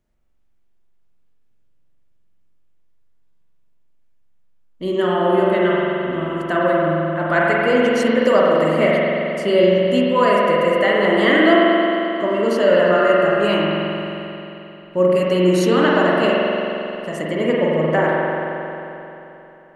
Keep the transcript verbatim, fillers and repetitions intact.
Y no, obvio que no, no, no está bueno. Aparte que yo siempre te voy a proteger. Si el tipo este te está engañando, conmigo se las va a ver también. Porque te ilusiona, ¿para qué? O sea, se tiene que comportar.